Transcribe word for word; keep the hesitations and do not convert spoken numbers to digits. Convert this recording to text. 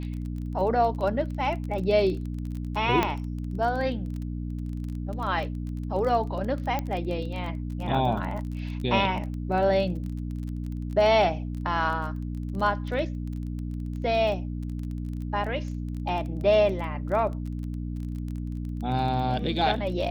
Thủ đô của nước Pháp là gì? A. Berlin. Đúng rồi. Thủ đô của nước Pháp là gì nha? Nghe nói câu hỏi á. A. Berlin. B. Uh, Madrid. C. Paris. And D là Rome. À, đây câu này dễ.